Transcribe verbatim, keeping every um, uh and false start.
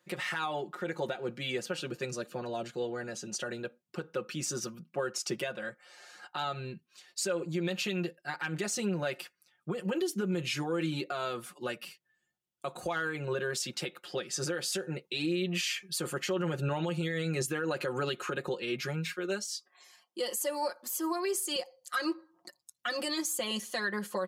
Think of how critical that would be, especially with things like phonological awareness and starting to put the pieces of words together. Um, so you mentioned, I'm guessing, like, when, when does the majority of like acquiring literacy take place? Is there a certain age? So for children with normal hearing, is there like a really critical age range for this? Yeah. So, so where we see, I'm, I'm going to say third or fourth